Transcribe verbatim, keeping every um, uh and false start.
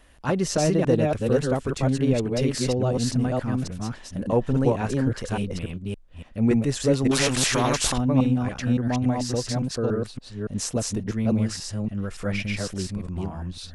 I decided that at the first opportunity I would take Sola into my confidence and openly ask her to aid me. And with this resolution strong upon me, I turned among my silks and furs and slept the dreamless and refreshing sleep of Mars.